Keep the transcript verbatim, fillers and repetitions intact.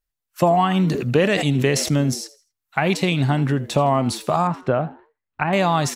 Find better investments eighteen hundred times faster. A I's